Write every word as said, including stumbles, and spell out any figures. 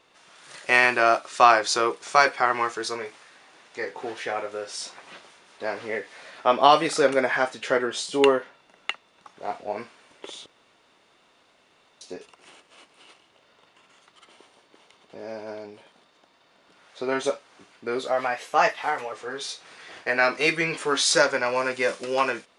and uh, five. So five power morphers. Let me get a cool shot of this down here. Um, obviously, I'm going to have to try to restore that one. And so there's a, those are my five power morphers, and I'm aiming for seven. I want to get one of